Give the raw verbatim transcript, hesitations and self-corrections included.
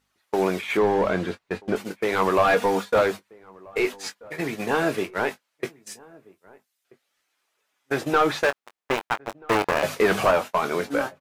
falling short and just, just being unreliable. So it's going to be nervy, right? It's, there's no sense in a playoff final, is there?